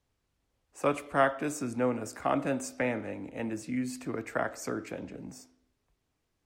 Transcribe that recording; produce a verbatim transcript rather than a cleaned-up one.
Such practice is known as content spamming and is used to attract search engines.